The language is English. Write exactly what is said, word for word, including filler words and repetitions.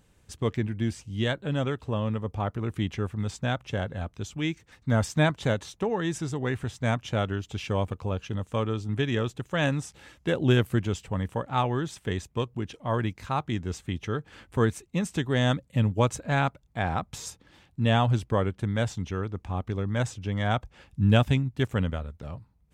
This book introduced yet another clone of a popular feature from the Snapchat app this week. Now, Snapchat Stories is a way for Snapchatters to show off a collection of photos and videos to friends that live for just twenty-four hours. Facebook, which already copied this feature for its Instagram and WhatsApp apps, now has brought it to Messenger, the popular messaging app. Nothing different about it, though.